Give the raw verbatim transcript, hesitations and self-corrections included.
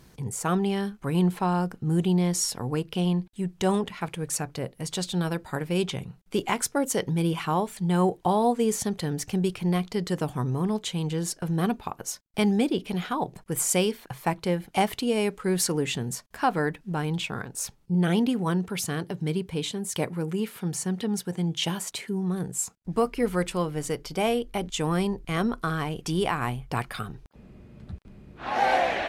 insomnia, brain fog, moodiness, or weight gain, you don't have to accept it as just another part of aging. The experts at MIDI Health know all these symptoms can be connected to the hormonal changes of menopause, and MIDI can help with safe, effective, F D A-approved solutions covered by insurance. ninety-one percent of MIDI patients get relief from symptoms within just two months. Book your virtual visit today at join midi dot com.